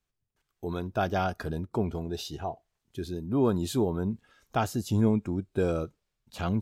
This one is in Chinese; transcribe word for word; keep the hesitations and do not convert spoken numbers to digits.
我们大家可能共同的喜好，就是如果你是我们大师轻松读的长